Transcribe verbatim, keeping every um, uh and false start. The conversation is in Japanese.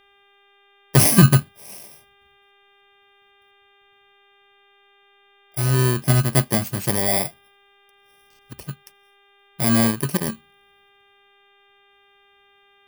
だいぶ金かかったですね、それで。あの、だから、